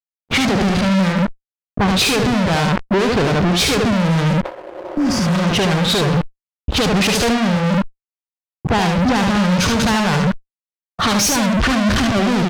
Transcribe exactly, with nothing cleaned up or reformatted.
知的地方呢，把确定的留给了不确定的人。不想要这样做，这不是分明。但亚当人出发了，好像他们看到路